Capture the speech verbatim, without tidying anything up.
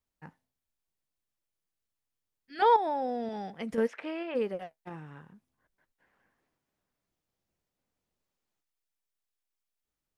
No, entonces, ¿qué era?